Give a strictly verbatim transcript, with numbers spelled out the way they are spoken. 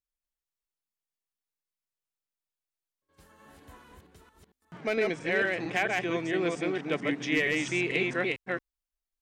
My name is Aaron Catskill, and you're listening to W G A C eight.